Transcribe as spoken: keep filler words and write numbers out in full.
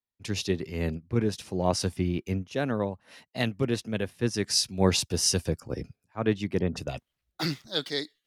interested in Buddhist philosophy in general and Buddhist metaphysics more specifically. How did you get into that? Okay.